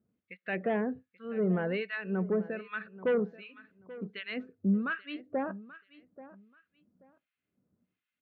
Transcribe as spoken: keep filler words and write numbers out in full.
Está acá, todo de madera, no puede ser más cozy y tenés más vista